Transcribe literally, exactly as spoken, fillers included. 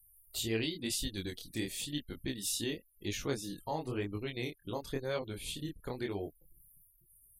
Thierry décide de quitter Philippe Pélissier et choisit André Brunet, l'entraîneur de Philippe Candeloro.